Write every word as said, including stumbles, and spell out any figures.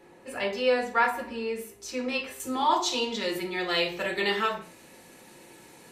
ideas, recipes to make small changes in your life that are going to have